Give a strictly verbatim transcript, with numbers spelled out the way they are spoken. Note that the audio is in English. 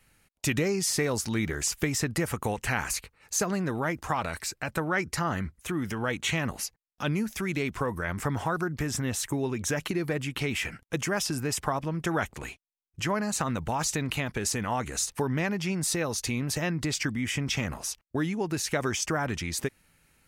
Today's sales leaders face a difficult task, selling the right products at the right time through the right channels. A new three-day program from Harvard Business School Executive Education addresses this problem directly. Join us on the Boston campus in August for Managing Sales Teams and Distribution Channels, where you will discover strategies that